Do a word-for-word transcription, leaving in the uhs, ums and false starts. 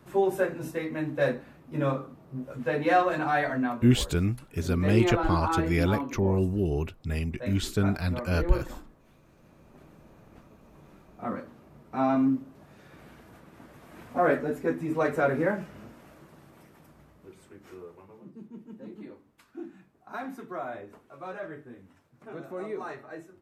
full sentence statement that, you know, Danielle and I are now divorced. Euston is a major Danielle part of the electoral ward named Thank Euston and Urpeth. All right. Um, all right, let's get these lights out of here. Let's sweep the window. Thank you. I'm surprised about everything. Good for you. Life. I